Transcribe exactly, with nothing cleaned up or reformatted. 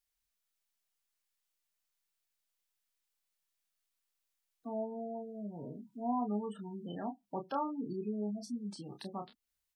오, 와, 너무 좋은데요? 어떤 일을 하시는지 여쭤봐도